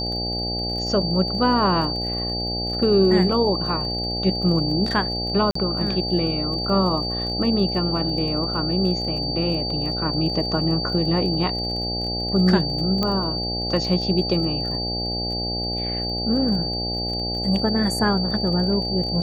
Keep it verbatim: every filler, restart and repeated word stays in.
สมมุติว่า คืออา โลกค่ะ หยุดหมุนค่ะ รอบดวงออืาทิตย์ม แล้ว ก็ไม่มีกลางวันแล้วค่ะ ไม่มีแสงแดด อย่างเงี้ยค่ะ มีแต่ตอนกลางคืนแล้ว อย่างเงี้ย คุณคหญ่ิงะ ว่าจะใช้ชีวิตยังไงคะ? อืม อันนี้ก็น่าเศร้านะ ถ้าเกิดว่าโลกหยุดหมุน